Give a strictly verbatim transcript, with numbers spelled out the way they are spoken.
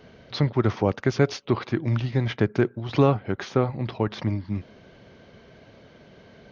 Die Nutzung wurde fortgesetzt durch die umliegenden Städte Uslar, Höxter und Holzminden.